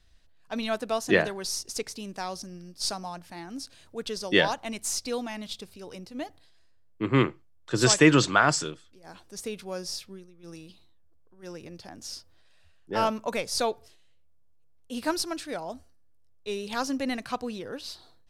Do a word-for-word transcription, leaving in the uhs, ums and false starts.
I mean, you know, at the Bell Center, yeah. there was sixteen thousand some odd fans, which is a yeah. lot, and it still managed to feel intimate. Mm-hmm. Because so the stage was massive. Yeah, the stage was really, really, really intense. Yeah. Um, okay, so he comes to Montreal. He hasn't been in a couple years.